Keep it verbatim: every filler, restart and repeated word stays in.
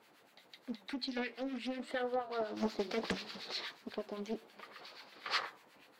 Écoute, je vais me faire voir euh, mon spectacle. Donc attendez.